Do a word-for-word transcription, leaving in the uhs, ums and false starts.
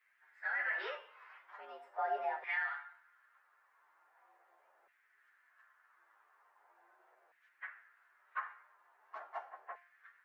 So over here, we need to plug in our power.